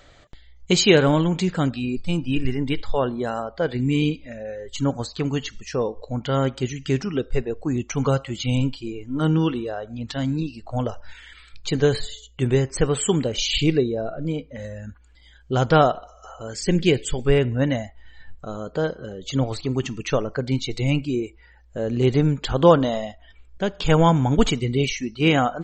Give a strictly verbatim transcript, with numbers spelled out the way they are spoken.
Asia around Lunti Kangi, think the Lidin de Tolia, that remain Chinokos Kimwich Pucho, Contra, Geju Geju Le Pepe, Kui Tunga to Jenki, Nanulia, Nintani Kola, Chidas Dubet Sevasum da Shilia, Ani Lada Semge Sobe Mene, the Chinokos Kimwich Pucho, like a Dinchi Dengi, Lidim Tadone, that Kewan Manguchi Dendeshu, dear.